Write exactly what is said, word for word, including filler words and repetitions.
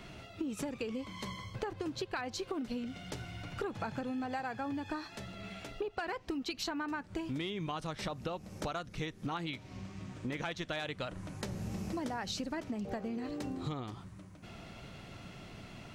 मी जर गेले तर तुमची काळजी कोण घेईल? कृपा करून मला रागावू नका, मी परत तुमची क्षमा मागते। मी माझा शब्द परत घेत नाही, निघायची तयारी कर। मला आशीर्वाद नाही का देणार? हां